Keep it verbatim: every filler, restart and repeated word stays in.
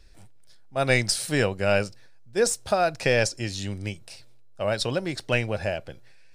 My name's Phil, guys. This podcast is unique. All right, so let me explain what happened.